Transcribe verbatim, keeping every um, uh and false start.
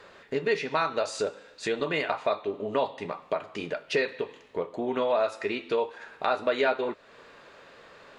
E invece Mandas secondo me ha fatto un'ottima partita. Certo, qualcuno ha scritto ha sbagliato